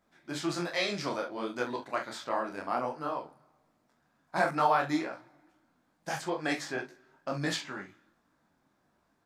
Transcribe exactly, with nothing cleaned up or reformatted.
This was an angel that, was, that looked like a star to them. I don't know. I have no idea. That's what makes it a mystery.